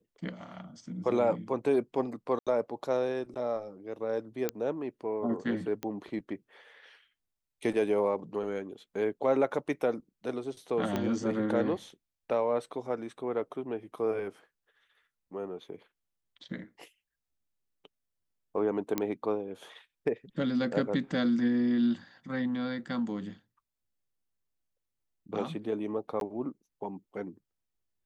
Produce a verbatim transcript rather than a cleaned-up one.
qué va, usted no Por la, sabe. ponte, por, por la época de la guerra del Vietnam y Ok. por ese boom hippie que ya lleva nueve años. Eh, ¿cuál es la capital de los Estados Ah, eso Unidos está re breve. mexicanos? Tabasco, Jalisco, Veracruz, México, D F. Bueno, sí, Sí. obviamente México, D F. ¿Cuál es la Hágale. capital del Reino de Camboya? ¿Ah? Brasilia, Lima, Kabul, Phnom Penh.